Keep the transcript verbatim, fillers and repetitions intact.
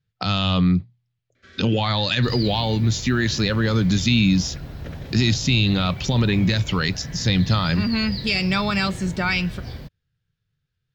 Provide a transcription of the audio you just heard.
Um, while every, while mysteriously every other disease is seeing uh, plummeting death rates at the same time. Mm-hmm. Yeah, no one else is dying from